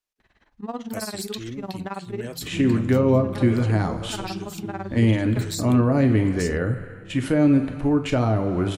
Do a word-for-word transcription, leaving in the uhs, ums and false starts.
She would go up to the house, and on arriving there, she found that the poor child was